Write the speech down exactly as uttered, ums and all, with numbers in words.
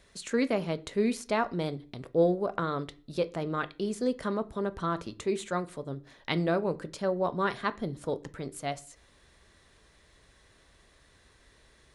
It's true they had two stout men, and all were armed, yet they might easily come upon a party too strong for them, and no one could tell what might happen, thought the princess.